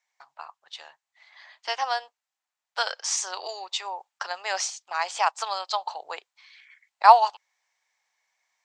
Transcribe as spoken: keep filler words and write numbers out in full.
吧，我觉得，所以他们的食物就可能没有马来西亚这么重口味。然后我